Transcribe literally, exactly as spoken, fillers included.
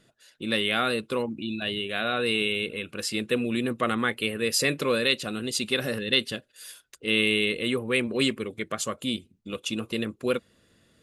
y la llegada de Trump y la llegada del presidente Mulino en Panamá, que es de centro derecha, no es ni siquiera de derecha, eh, ellos ven, oye, pero ¿qué pasó aquí? Los chinos tienen puertos